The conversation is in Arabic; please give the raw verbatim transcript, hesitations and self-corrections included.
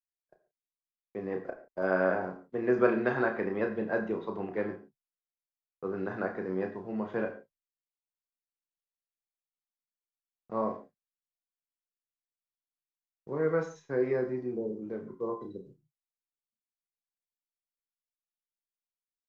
بنبقى بالنسبة لإن إحنا أكاديميات بنأدّي قصادهم جامد، قصاد إن إحنا أكاديميات وهُم فِرَق. آه. وبس هي دي ال البطولات اللي